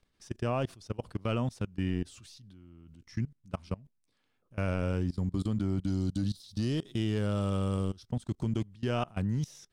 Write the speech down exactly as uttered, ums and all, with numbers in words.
et cetera. Il faut savoir que Valence a des soucis de, de thunes, d'argent. Euh, ils ont besoin de, de, de liquider et euh, je pense que Kondogbia à Nice